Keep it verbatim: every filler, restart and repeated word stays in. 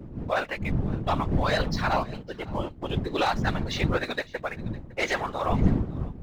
Coil থেকে। তো আমরা কয়েল ছাড়াও কিন্তু যে প্রযুক্তিগুলো আছে আমরা সেগুলো থেকে দেখতে পারি। এই যেমন ধরো